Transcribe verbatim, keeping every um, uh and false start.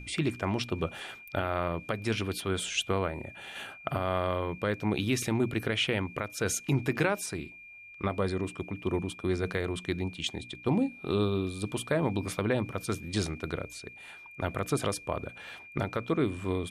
усилий к тому, чтобы поддерживать свое существование. Поэтому если мы прекращаем процесс интеграции на базе русской культуры, русского языка и русской идентичности, то мы запускаем и благословляем процесс дезинтеграции, процесс распада, который в